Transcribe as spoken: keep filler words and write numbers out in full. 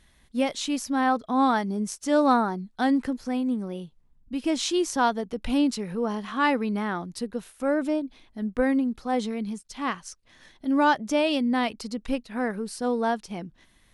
Yet she smiled on and still on, uncomplainingly, because she saw that the painter who had high renown took a fervent and burning pleasure in his task, and wrought day and night to depict her who so loved him.